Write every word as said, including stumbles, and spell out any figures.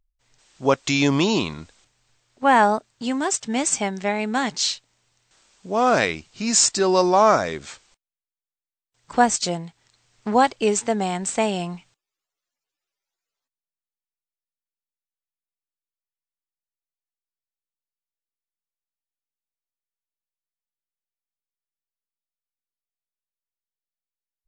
What do you mean? Well, you must miss him very much. Why? He's still alive. Question. What is the man saying?